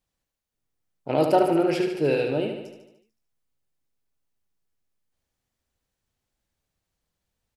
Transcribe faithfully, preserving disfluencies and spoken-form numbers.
انا قصدي تعرف ان انا شلت ميت.